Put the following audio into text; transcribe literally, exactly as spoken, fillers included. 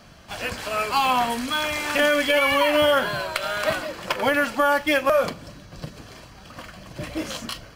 It's close. Oh, man. Okay, we got a winner. Winner's bracket, look.